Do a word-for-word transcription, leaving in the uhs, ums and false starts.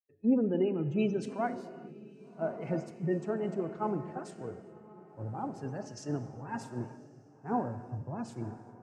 Even the name of Jesus Christ uh, has been turned into a common cuss word. Well, the Bible says that's a sin of blasphemy. Now we're a blasphemer.